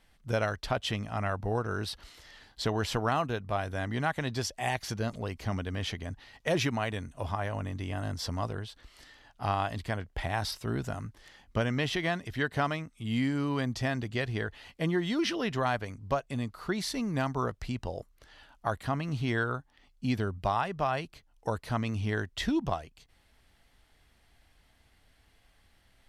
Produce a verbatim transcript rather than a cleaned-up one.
that are touching on our borders. So we're surrounded by them. You're not going to just accidentally come into Michigan, as you might in Ohio and Indiana and some others, uh, and kind of pass through them. But in Michigan, if you're coming, you intend to get here, and you're usually driving, but an increasing number of people are coming here either by bike or coming here to bike.